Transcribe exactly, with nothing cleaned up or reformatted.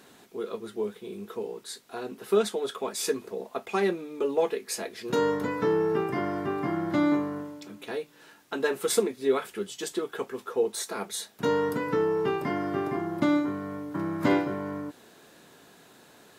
I was working in chords. Um, the first one was quite simple. I play a melodic section, okay, and then for something to do afterwards, just do a couple of chord stabs.